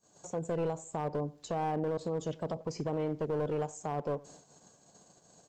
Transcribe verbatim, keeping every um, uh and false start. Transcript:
abbastanza rilassato, cioè me lo sono cercato appositamente quello rilassato.